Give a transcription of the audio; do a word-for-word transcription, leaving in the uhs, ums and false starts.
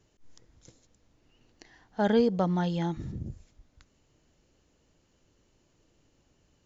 рыба моя